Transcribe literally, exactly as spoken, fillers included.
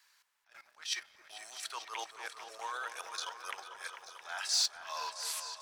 I wish it moved a little bit more and was a little bit less of